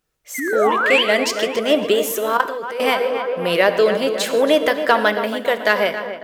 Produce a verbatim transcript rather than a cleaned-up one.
School के lunch कितने बेस्वाद होते हैं। मेरा तो उन्हें छूने तक का मन नहीं करता है।